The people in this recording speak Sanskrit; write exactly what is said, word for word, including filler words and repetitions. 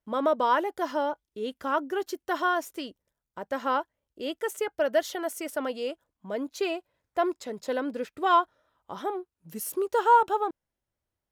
मम बालकः एकाग्रचित्तः अस्ति, अतः एकस्य प्रदर्शनस्य समये मञ्चे तं चञ्चलं दृष्ट्वा अहं विस्मितः अभवम्।